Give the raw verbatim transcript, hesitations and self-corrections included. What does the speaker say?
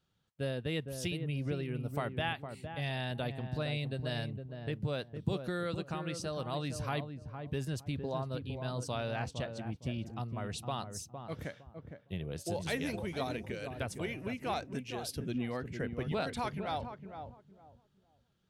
The, they had the, seen they had me really in the far, really back, far back, and I complained, and, complained, and then they put the Booker of the Comedy Cell and all these high, high business people on the email, so I asked ChatGPT on my response. Okay, okay. Anyways. Well, I think we got it good. That's we, we got the gist of the New York trip, but you were talking about